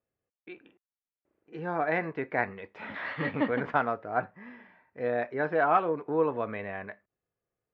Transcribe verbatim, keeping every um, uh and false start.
I joo, en tykännyt, niin kuin sanotaan. Ö, jo se alun ulvominen